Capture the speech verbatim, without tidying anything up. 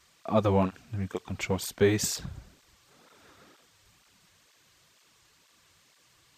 other one. Let me go control space.